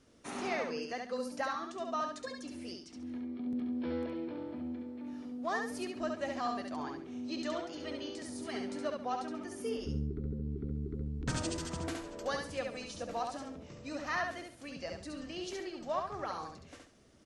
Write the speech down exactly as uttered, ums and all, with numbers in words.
stairway that goes down to about twenty feet. Once you put the helmet on, you don't even need to swim to the bottom of the sea. Once you have reached the bottom, you have the freedom to leisurely walk around,